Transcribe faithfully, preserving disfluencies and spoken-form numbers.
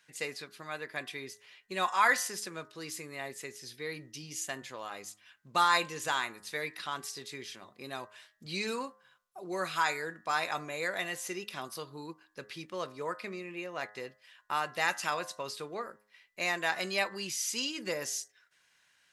States, but from other countries, you know, our system of policing in the United States is very decentralized by design. It's very constitutional. You know, you were hired by a mayor and a city council who the people of your community elected. Uh, that's how it's supposed to work. And uh, and yet we see this